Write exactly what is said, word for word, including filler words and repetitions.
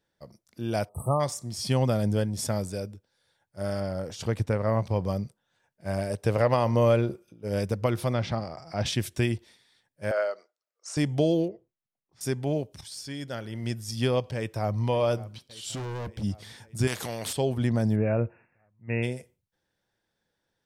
la transmission dans la nouvelle Nissan Z, euh, je trouvais qu'elle était vraiment pas bonne. Euh, elle était vraiment molle. Elle n'était pas le fun à, à shifter. Euh, c'est beau. C'est beau pousser dans les médias, puis être à mode, puis tout ça, puis dire qu'on sauve les manuels. Mais